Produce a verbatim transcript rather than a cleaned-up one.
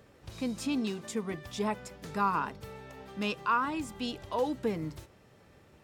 continue to reject God. May eyes be opened